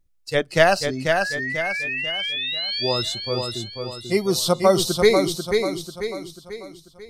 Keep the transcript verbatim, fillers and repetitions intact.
Ted Cassidy, Ted Cassidy, Ted Cassidy, Ted Cassidy was supposed was to. Supposed he was supposed, he was to, supposed, be, to, be, supposed to be. Supposed to be.